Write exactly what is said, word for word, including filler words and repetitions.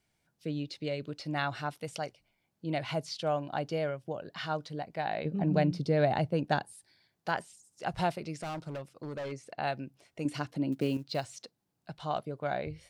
for you to be able to now have this like, you know, headstrong idea of what, how to let go mm-hmm. and when to do it. I think that's, that's a perfect example of all those um, things happening being just a part of your growth.